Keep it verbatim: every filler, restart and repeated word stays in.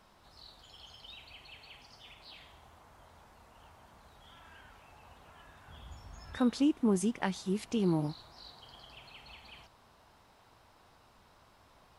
Complete Musikarchiv Demo.